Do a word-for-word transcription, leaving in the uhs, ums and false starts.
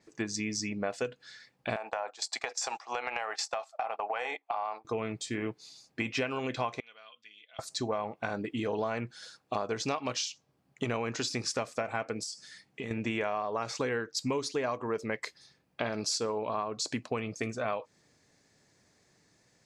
the Z Z method. And uh, just to get some preliminary stuff out of the way, I'm going to be generally talking about the F two L and the E O line. Uh, there's not much, you know, interesting stuff that happens in the uh, last layer. It's mostly algorithmic, and so uh, I'll just be pointing things out.